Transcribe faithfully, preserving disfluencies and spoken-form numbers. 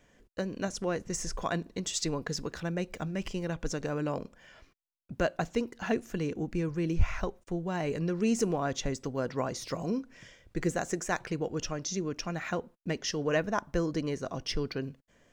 And that's why this is quite an interesting one, because we're kind of make I'm making it up as I go along. But I think hopefully it will be a really helpful way. And the reason why I chose the word Rise Strong, because that's exactly what we're trying to do. We're trying to help make sure whatever that building is that our children